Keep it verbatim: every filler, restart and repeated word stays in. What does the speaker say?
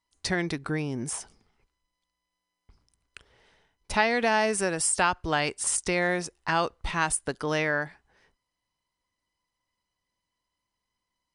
turn to greens. Tired eyes at a stoplight stares out past the glare.